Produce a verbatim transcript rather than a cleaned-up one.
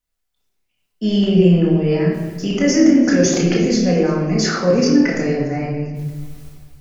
Η Ειρηνούλα κοίταζε την κλωστή και τις βελόνες χωρίς να καταλαβαίνει.